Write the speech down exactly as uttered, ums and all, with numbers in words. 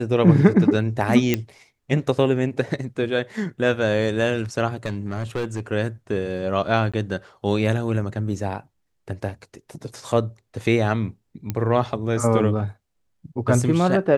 تضربك انت، ده انت عيل، انت طالب، انت انت مش عارف. لا ف... لا بصراحه كان معاه شويه ذكريات آه، رائعه جدا. ويا لهوي لما كان بيزعق، ده انت كنت- كنت بتتخض، انت في إيه يا عم، بالراحه الله اه يسترك. والله. وكان بس في مش مرة